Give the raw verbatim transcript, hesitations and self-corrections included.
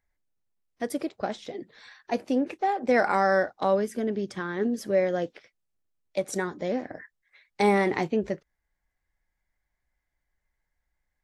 That's a good question. I think that there are always going to be times where like it's not there. And I think that